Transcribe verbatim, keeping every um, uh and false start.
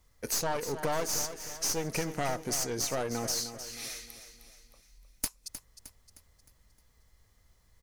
The title, guys, Sinking Purposes, very nice.